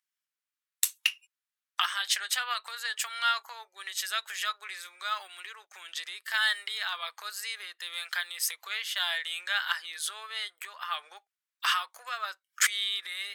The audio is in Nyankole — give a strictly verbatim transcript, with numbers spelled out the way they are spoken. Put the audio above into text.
aha kiro ky'abakozi eky'omwaka ogu nikiza kujagurizibwa omuri Rukungiri kandi abakozi betebenkanise kwesharinga ah'izooba eryo ahabwo ahakuba batwire